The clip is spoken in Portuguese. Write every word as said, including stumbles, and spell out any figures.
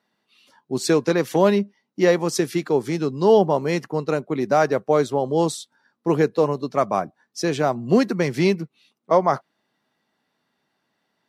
o seu telefone e aí você fica ouvindo normalmente, com tranquilidade, após o almoço, para o retorno do trabalho. Seja muito bem-vindo ao Marconi.